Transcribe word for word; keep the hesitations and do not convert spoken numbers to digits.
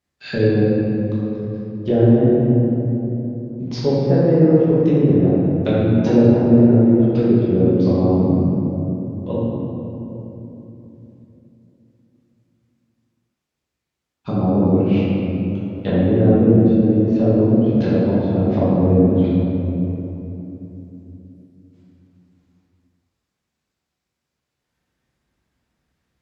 Ee, Yani sosyal medyada çok değilim ya. Ben telefonda genelde YouTube'da geçiriyorum zamanımı. O- Tamam olur. Yani genelde gün içinde bilgisayarda olduğum için telefon sürem fazla değildir.